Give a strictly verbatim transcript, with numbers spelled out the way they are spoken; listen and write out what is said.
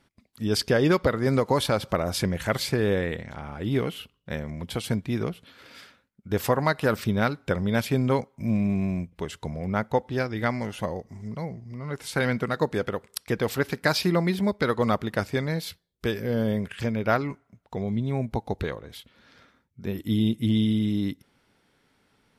Y es que ha ido perdiendo cosas para asemejarse a iOS en muchos sentidos, de forma que al final termina siendo mmm, pues como una copia, digamos, o no, no necesariamente una copia, pero que te ofrece casi lo mismo, pero con aplicaciones pe- en general como mínimo un poco peores. De, y, y,